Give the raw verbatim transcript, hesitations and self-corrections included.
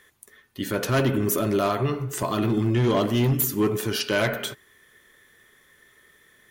Die Verteidigungsanlagen, vor allem um New Orleans, wurden verstärkt.